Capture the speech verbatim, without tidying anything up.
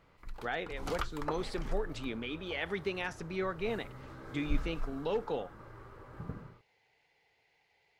right? And what's the most important to you? Maybe everything has to be organic. Do you think local